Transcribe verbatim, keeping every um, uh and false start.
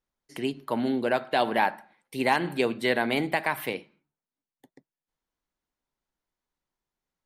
Descrit com un groc daurat, tirant lleugerament a cafè.